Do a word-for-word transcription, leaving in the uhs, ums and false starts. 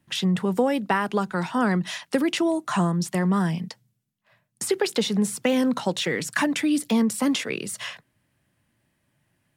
To avoid bad luck or harm, the ritual calms their mind. Superstitions span cultures, countries, and centuries.